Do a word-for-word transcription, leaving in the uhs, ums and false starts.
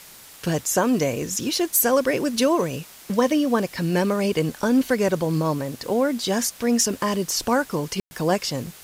But some days, you should celebrate with jewelry. Whether you want to commemorate an unforgettable moment or just bring some added sparkle to your collection,